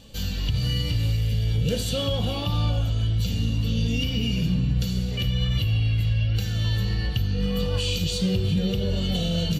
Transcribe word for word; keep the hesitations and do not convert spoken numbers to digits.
It's so hard to believe she's so pure.